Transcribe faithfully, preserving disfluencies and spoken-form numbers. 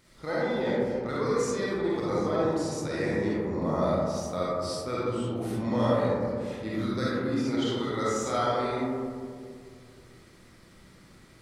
Хранение провело исследование под названием «Состояние ума», «Status of Mind», и в результате выяснилось, что как раз самые